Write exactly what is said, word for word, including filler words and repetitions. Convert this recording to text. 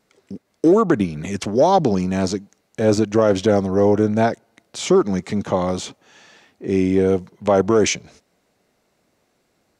orbiting, it's wobbling as it as it drives down the road, and that certainly can cause a uh, vibration.